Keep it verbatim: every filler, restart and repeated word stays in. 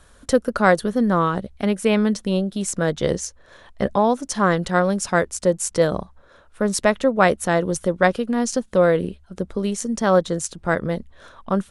took the cards with a nod, and examined the inky smudges. And all the time Tarling's heart stood still, for Inspector Whiteside was the recognized authority of the Police Intelligence Department on